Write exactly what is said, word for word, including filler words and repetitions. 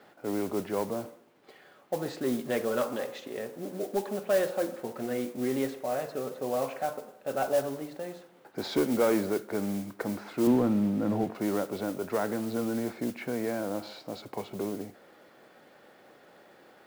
a real good job there. Obviously, they're going up next year. What, what can the players hope for? Can they really aspire to, to a Welsh cap at, at that level these days? There's certain guys that can come through and, and hopefully represent the Dragons in the near future. Yeah, that's that's a possibility.